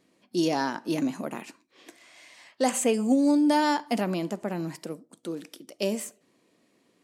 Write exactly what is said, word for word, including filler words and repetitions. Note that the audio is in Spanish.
y a, y a mejorar. La segunda herramienta para nuestro toolkit es